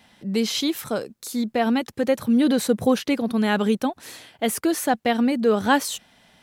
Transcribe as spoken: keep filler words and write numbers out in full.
des chiffres qui permettent peut-être mieux de se projeter quand on est abritant. Est-ce que ça permet de rassurer